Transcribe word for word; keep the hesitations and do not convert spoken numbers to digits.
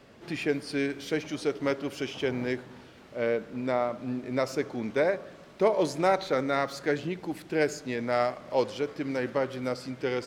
tysiąc sześćset metrów sześciennych na, na sekundę. To oznacza na wskaźniku w Trestnie, na Odrze, tym najbardziej nas interesuje,